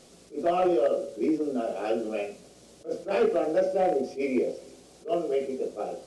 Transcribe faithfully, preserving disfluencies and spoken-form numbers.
with all your reason or argument, but try to understand it seriously. Don't make it a fight.